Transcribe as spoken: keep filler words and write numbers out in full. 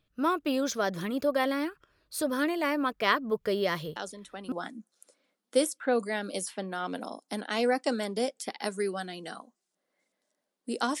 मां पीयूष वाधवानी थो ॻाल्हायां। सुभाणे लाइ मां कैब बुक कई आहे। twenty twenty-one. This program is phenomenal and I recommend it to everyone I know. We often